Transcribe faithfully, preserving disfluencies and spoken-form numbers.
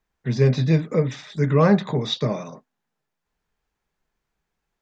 Representative of the grindcore style.